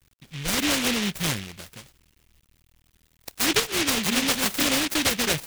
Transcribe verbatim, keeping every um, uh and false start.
Why do I want to return, Rebecca? I don't realize you never can't answer that question.